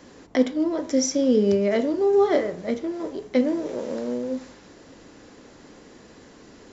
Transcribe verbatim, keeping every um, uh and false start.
I don't know what to say I don't know what I don't know I don't know